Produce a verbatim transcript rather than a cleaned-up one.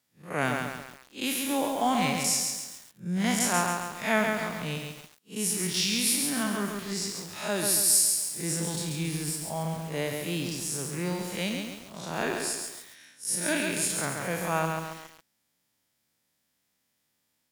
If you're honest, Meta parent company is reducing the number of political posts visible to users on their feed. It's a real thing, not a hoax. So go to your Instagram profile